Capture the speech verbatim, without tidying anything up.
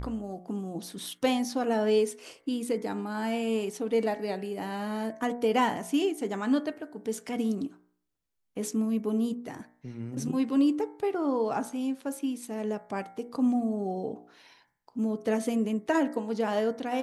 como, como suspenso a la vez y se llama eh, sobre la realidad alterada, ¿sí? Se llama No te preocupes, cariño. Es muy bonita, es Mm, muy bonita, pero hace énfasis a la parte como, como trascendental, como ya de otra